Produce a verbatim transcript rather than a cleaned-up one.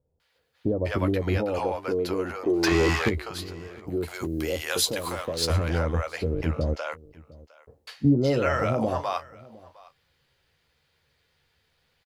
Vi har varit i Medelhavet och runt i kusten. Nu åker vi upp i Östersjön, så här har några veckor runt där. Gillar du det? Och han bara,